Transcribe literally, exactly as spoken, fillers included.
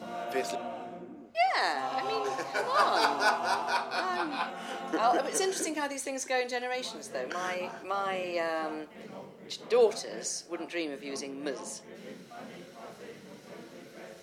Fiercely. Yeah, I mean, come on. Um, it's interesting how these things go in generations, though. My my um, daughters wouldn't dream of using ms.